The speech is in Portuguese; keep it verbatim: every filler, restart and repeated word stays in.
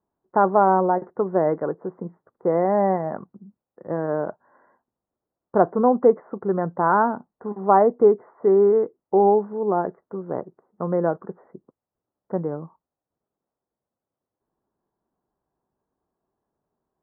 Tava lactovega, ela disse assim: "Se tu quer, hã, pra tu não ter que suplementar, tu vai ter que ser ovo lactoveg, é o melhor para ti", entendeu?